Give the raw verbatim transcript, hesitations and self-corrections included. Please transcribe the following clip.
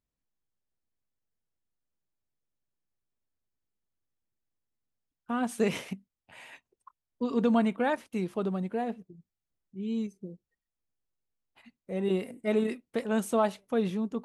Ah, sei. O, o do Minecraft? Foi do Minecraft? Isso. Ele, ele pe- lançou, acho que foi junto